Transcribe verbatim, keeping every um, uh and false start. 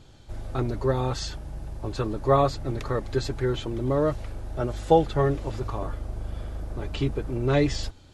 and the grass until the grass and the curb disappears from the mirror and a full turn of the car. Now keep it nice